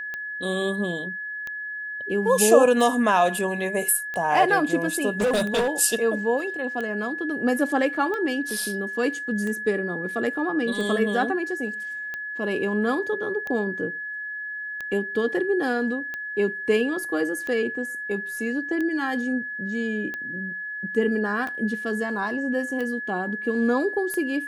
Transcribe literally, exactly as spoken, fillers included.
Uhum. Eu Um choro vou. normal de um É, universitário, não, de tipo um assim, eu vou, estudante. eu vou entregar. Eu falei, não, tudo. Mas eu falei calmamente, assim, não foi tipo desespero, não. Eu falei calmamente, eu falei Uhum. exatamente assim. Falei, eu não tô dando conta. Eu tô terminando, eu tenho as coisas feitas, eu preciso terminar de, de terminar de fazer análise desse resultado, que eu não consegui